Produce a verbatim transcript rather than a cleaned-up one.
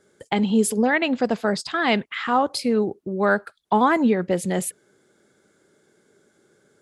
And he's learning for the first time how to work on your business